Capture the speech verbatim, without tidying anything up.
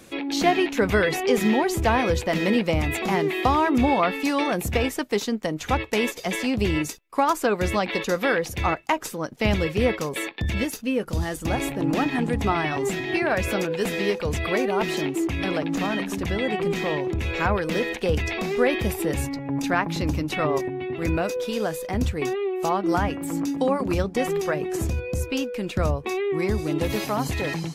Chevy Traverse is more stylish than minivans and far more fuel and space efficient than truck-based S U Vs. Crossovers like the Traverse are excellent family vehicles. This vehicle has less than one hundred miles. Here are some of this vehicle's great options: electronic stability control, power lift gate, brake assist, traction control, remote keyless entry, fog lights, four-wheel disc brakes, speed control, rear window defroster,